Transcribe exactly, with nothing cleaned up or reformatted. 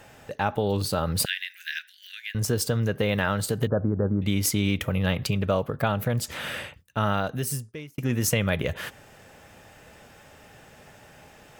Apple's um, sign-in with Apple login system that they announced at the W W D C twenty nineteen Developer Conference. Uh, this is basically the same idea.